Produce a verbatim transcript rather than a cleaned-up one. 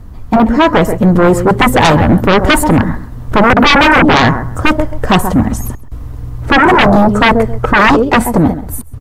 and progress invoice with this item for a customer. From the menu bar, click Customers. From the menu, click Create Estimates.